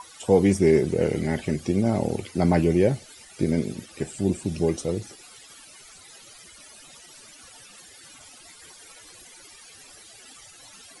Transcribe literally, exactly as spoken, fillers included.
hobbies de, de en Argentina, o la mayoría tienen que full fútbol, ¿sabes?